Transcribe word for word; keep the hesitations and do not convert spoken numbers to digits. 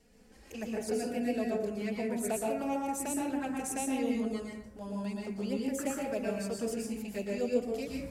las personas tienen la oportunidad de conversar con los artesanos, las artesanas, y un momento muy especial que para nosotros es significativo porque